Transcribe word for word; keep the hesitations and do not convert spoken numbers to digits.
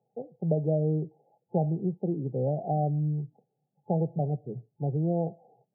sebagai suami istri gitu ya, um, solid banget sih. Maksudnya